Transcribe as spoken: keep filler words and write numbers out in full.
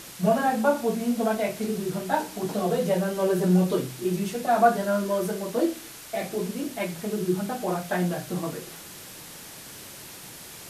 মনে রাখবা প্রতিদিন তোমাকে এক থেকে দুই ঘন্টা পড়তে হবে জেনারেল নলেজের মতোই। এই বিষয়টা আবার জেনারেল নলেজের মতোই এক প্রতিদিন এক থেকে দুই ঘন্টা পড়ার টাইম রাখতে হবে।